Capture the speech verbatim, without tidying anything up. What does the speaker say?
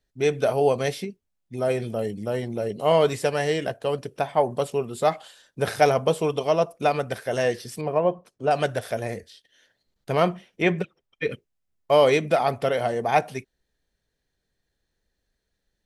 بيبدأ هو ماشي. لاين لاين لاين لاين، اه دي سما هي الاكونت بتاعها والباسورد صح. دخلها باسورد غلط، لا ما تدخلهاش. اسم غلط، لا ما تدخلهاش. تمام. يبدأ اه يبدأ عن طريقها يبعت لك